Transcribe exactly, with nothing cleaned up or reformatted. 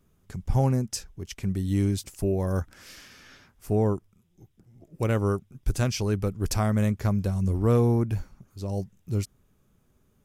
component, which can be used for for whatever potentially, but retirement income down the road. There's all there's